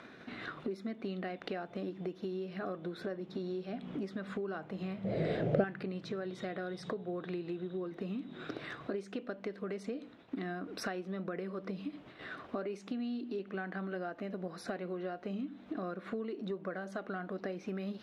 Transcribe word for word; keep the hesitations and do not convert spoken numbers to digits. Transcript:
और इसमें तीन टाइप के आते हैं, एक देखिए ये है और दूसरा देखिए ये है। इसमें फूल आते हैं प्लांट के नीचे वाली साइड और इसको बोर्ड लिली भी बोलते हैं। और इसके पत्ते थोड़े से साइज में बड़े होते हैं और इसकी भी एक प्लांट हम लगाते हैं तो बहुत सारे हो जाते हैं। और फूल जो बड़ा सा प्लांट होता है इसी में ही